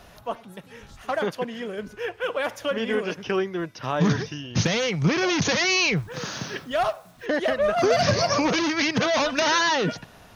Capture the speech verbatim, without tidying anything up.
Fuck. How do I have twenty elims? Wait, I have twenty elims. Just killing their entire team. Same. Literally same. Yup. Yeah. What do you mean? No, I'm not.